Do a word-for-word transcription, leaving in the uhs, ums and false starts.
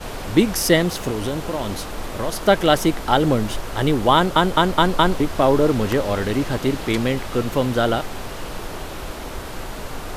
Big Sam's frozen prawns, रोस्ता classic almonds आनी one आन आन आन आन मिल्क पावडर म्हजे ऑर्डरी खातीर पेमेंट कन्फर्म जाला?